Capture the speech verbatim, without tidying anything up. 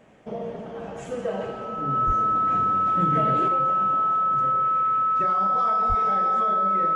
是的。嗯。讲话厉害，专业。